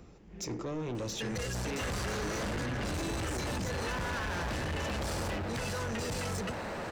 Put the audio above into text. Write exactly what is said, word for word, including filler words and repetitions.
to go industrial. You don't need to